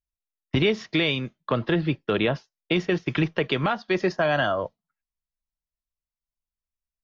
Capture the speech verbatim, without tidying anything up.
Thierry Klein, con tres victorias, es el ciclista que más veces ha ganado.